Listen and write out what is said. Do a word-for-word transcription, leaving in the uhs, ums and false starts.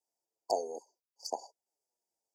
أيوه صح.